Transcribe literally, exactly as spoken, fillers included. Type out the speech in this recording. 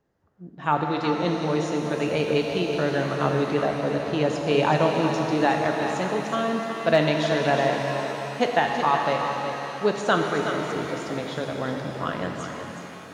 How do we do invoicing for the A A P program, or how do we do that for the P S P? I don't need to do that every single time, but I make sure that I hit that topic with some frequency just to make sure that we're in compliance.